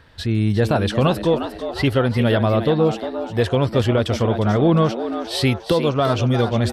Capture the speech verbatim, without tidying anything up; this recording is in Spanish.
Si ya está, desconozco si Florentino ha llamado a todos, desconozco si lo ha hecho solo con algunos, si todos lo han asumido con esta